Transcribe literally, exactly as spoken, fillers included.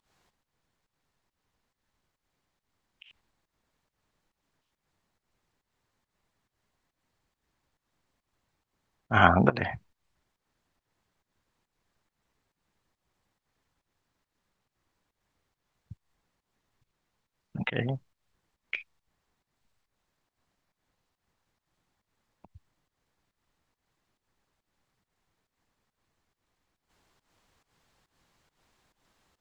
Ah, ándale. Ok.